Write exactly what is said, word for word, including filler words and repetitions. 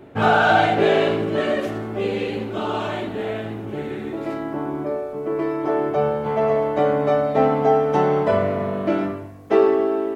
Deinem Licht, in deinem Licht.